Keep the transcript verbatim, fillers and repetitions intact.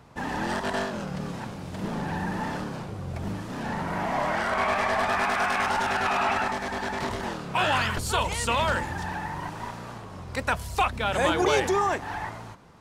So sorry. Get the fuck out of hey, my way. Hey, what are you doing?